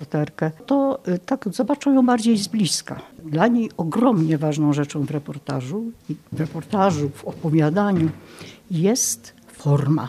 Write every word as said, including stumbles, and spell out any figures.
reporterkę, to tak zobaczą ją bardziej z bliska. Dla niej ogromnie ważną rzeczą w reportażu, w reportażu, w opowiadaniu jest forma.